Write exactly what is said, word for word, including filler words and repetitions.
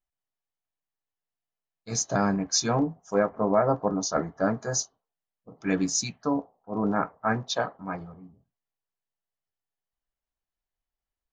Esta anexión fue aprobada por los habitantes por plebiscito por una ancha mayoría.